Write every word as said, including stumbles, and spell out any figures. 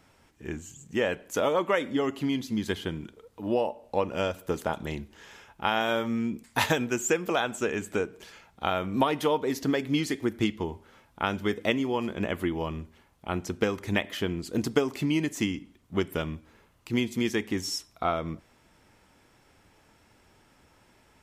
is, yeah. So, oh, great, you're a community musician. What on earth does that mean? Um, and the simple answer is that um, my job is to make music with people and with anyone and everyone, and to build connections and to build community with them. Community music is... Um,